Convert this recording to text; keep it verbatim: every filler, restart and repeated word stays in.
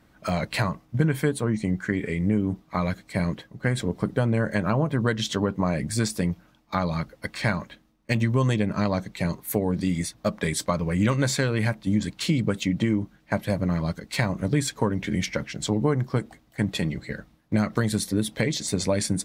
uh, account benefits, or you can create a new I LOC account. Okay, so we'll click done there, and I want to register with my existing I LOC account. And you will need an I LOC account for these updates, by the way. You don't necessarily have to use a key, but you do have to have an I LOC account, at least according to the instructions. So we'll go ahead and click continue here. Now it brings us to this page that says license